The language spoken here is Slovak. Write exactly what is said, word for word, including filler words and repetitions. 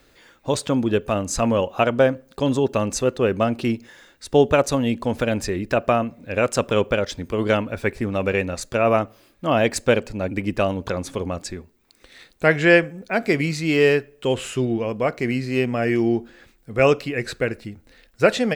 Hosťom bude pán Samuel Arbe, konzultant Svetovej banky, spolupracovník konferencie í té á pé á, radca pre operačný program Efektívna verejná správa, no a expert na digitálnu transformáciu. Takže aké vízie to sú, alebo aké vízie majú veľkí experti? Začneme